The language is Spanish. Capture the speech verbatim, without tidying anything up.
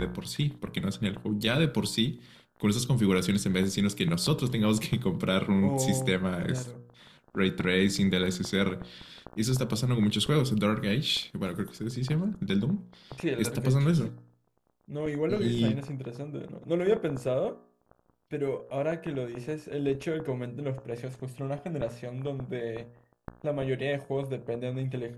de por sí, porque no es en el juego. Ya de por sí, con esas configuraciones, en vez de decirnos que nosotros tengamos que comprar un Oh, sistema es, claro. ray tracing del S S R. Y eso está pasando con muchos juegos. El Dark Age, bueno, creo que así se llama, del Doom. Sí, el Está Dark pasando Age, eso. sí. No, igual lo que dices también Y es interesante, ¿no? No lo había pensado, pero ahora que lo dices, el hecho de que aumenten los precios justo en una generación donde la mayoría de juegos dependen de inteligencia